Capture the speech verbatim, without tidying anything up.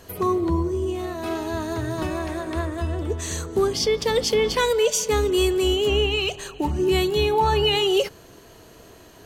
风无恙。我时常时常地想念你，我愿意，我愿意。